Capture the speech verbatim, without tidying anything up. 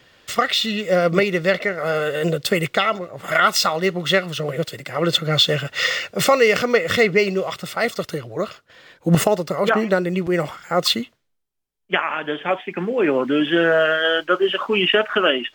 fractiemedewerker uh, in de Tweede Kamer, of raadzaal, die heb ik ook zeggen, of zo, de Tweede Kamer, dat zou gaan zeggen, van de G B nul achtenvijftig tegenwoordig. Hoe bevalt het trouwens ja. nu, na de nieuwe inauguratie? Ja, dat is hartstikke mooi hoor. Dus uh, dat is een goede set geweest.